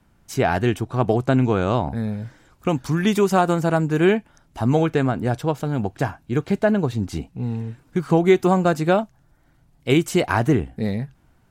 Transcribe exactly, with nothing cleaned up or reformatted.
지 아들 조카가 먹었다는 거예요. 네. 그럼 분리조사하던 사람들을 밥 먹을 때만 야 초밥상을 먹자 이렇게 했다는 것인지 음. 그리고 거기에 또 한 가지가 H의 아들 네.